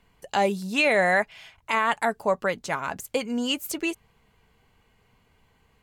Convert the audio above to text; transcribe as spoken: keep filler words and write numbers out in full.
a year at our corporate jobs. It needs to be